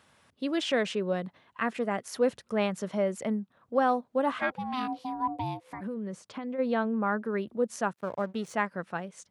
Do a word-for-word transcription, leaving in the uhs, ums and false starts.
He was sure she would, after that swift glance of his, and, well, what a happy man he would be for whom this tender young Marguerite would suffer or be sacrificed.